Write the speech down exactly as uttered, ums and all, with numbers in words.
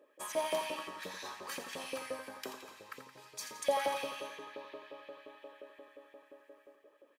Stay with you today.